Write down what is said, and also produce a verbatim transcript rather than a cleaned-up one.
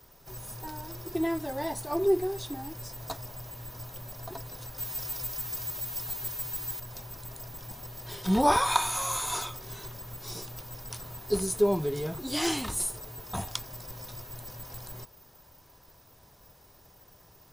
You can have the rest. Oh my gosh, Max. Wow! Is this still on video? Yes!